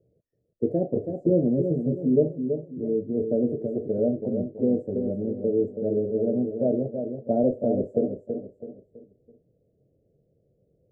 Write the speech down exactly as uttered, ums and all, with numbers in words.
Pequeña porción en ese sentido de, de establecer que se crearán comités, el reglamento de esta ley reglamentaria para establecer